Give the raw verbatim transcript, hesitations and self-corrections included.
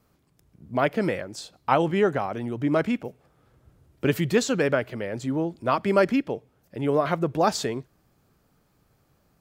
my commands, I will be your God and you will be my people. But if you disobey my commands, you will not be my people and you will not have the blessing